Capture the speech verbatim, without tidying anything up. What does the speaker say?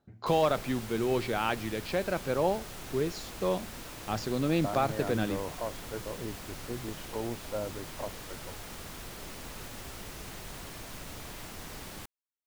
ancora più veloce, agile, eccetera, però questo ha secondo me in parte penalizzato. Hospital is the city's full service hospital.